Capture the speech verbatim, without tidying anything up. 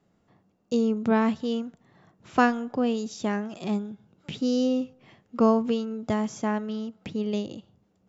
Ibrahim, Fang Guixiang and P Govindasamy Pillai